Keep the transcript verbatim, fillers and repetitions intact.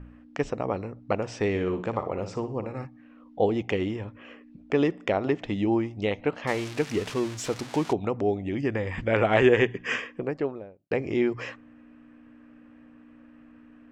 Cái sau đó bà nó bà nó xìu cái mặt bà nó xuống và nó nói ủa gì kỳ vậy? Cái clip cả clip thì vui, nhạc rất hay, rất dễ thương, sao tôi cuối cùng nó buồn dữ vậy nè, đại loại vậy. Nói chung là đáng yêu.